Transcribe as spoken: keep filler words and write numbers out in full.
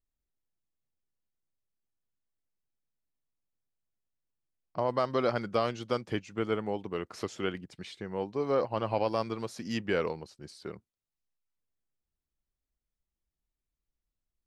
Ama ben böyle hani daha önceden tecrübelerim oldu, böyle kısa süreli gitmişliğim oldu ve hani havalandırması iyi bir yer olmasını istiyorum.